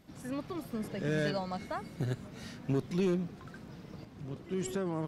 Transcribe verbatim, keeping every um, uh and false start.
Siz mutlu musunuz peki ee, Düzce'de olmaktan? Mutluyum. Mutluysam